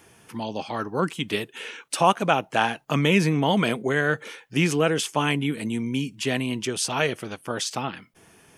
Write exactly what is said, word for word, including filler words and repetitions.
from all the hard work you did. Talk about that amazing moment where these letters find you and you meet Jenny and Josiah for the first time.